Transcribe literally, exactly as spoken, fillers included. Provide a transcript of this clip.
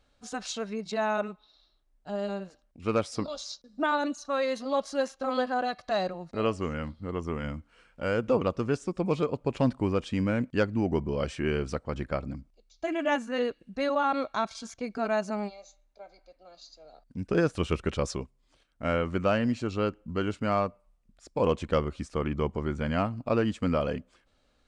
zawsze wiedziałam, e, że dasz co... znałem swoje mocne strony charakteru. Rozumiem, rozumiem. E, dobra, to wiesz co, to może od początku zacznijmy. Jak długo byłaś w zakładzie karnym? Cztery razy byłam, a wszystkiego razem jest prawie piętnaście lat. To jest troszeczkę czasu. E, wydaje mi się, że będziesz miała sporo ciekawych historii do opowiedzenia, ale idźmy dalej.